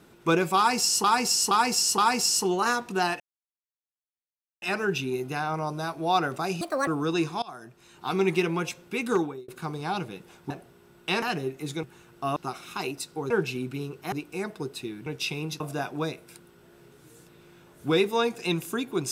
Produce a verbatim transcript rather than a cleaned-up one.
But if I, I, I, I slap that energy down on that water, if I hit the water really hard, I'm going to get a much bigger wave coming out of it. That added is going to uh, the height or the energy being added, the amplitude, going to change of that wave. Wavelength and frequency